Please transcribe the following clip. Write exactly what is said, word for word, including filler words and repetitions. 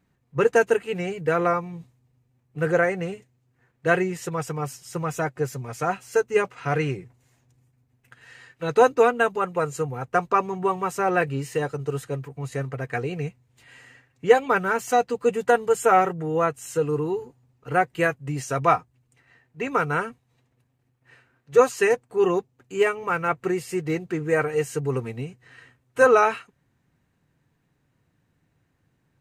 berita terkini dalam negara ini dari semasa, semasa ke semasa setiap hari. Nah tuan-tuan dan puan-puan semua, tanpa membuang masa lagi, saya akan teruskan perkongsian pada kali ini. Yang mana satu kejutan besar buat seluruh rakyat di Sabah. Di mana Joseph Kurup, yang mana presiden P B R S sebelum ini, telah